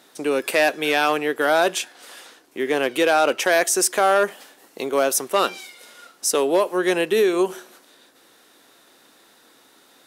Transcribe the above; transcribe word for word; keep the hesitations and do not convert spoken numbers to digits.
do a cat meow in your garage, you're going to get out a Traxxas car and go have some fun. So what we're going to do